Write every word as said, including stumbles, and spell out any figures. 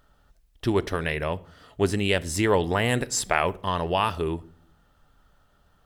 to a tornado was an E F zero land spout on Oahu.